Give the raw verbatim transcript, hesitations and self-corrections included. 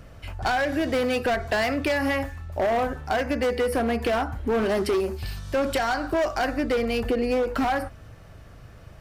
अर्घ देने का टाइम क्या है और अर्घ देते समय क्या बोलना चाहिए। तो चांद को अर्घ देने के लिए खास